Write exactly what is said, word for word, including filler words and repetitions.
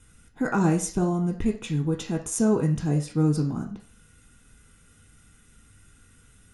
Her eyes fell on the picture which had so enticed Rosamond.